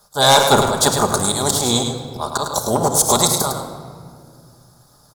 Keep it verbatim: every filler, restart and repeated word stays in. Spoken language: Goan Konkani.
तयार करपाचे प्रक्रिये विशीं म्हाका खूब हुस्को दिसता.